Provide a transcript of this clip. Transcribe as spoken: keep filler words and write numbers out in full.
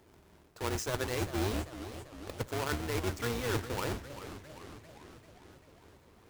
twenty-seven A B, the four hundred eighty-three year point.